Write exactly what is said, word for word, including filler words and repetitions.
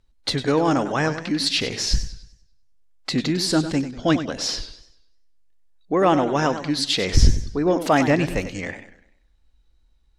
To go on a wild goose chase. To do something pointless. We're on a wild goose chase. We won't find anything here.